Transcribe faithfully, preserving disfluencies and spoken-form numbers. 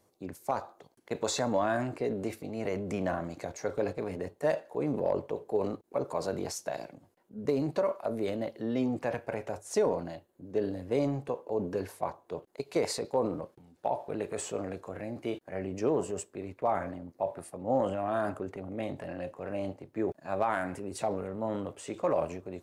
il fatto che possiamo anche definire dinamica, cioè quella che vede te coinvolto con qualcosa di esterno. Dentro avviene l'interpretazione dell'evento o del fatto e che secondo un po' quelle che sono le correnti religiose o spirituali, un po' più famose anche ultimamente nelle correnti più avanti, diciamo, del mondo psicologico, di